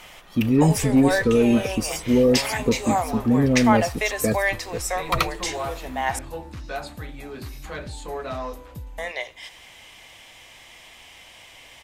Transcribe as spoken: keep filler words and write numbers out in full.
He didn't seduce her with his words, but with subliminal message. Fit a square into a circle where two of them mask. I hope the best for you is you try to sort out.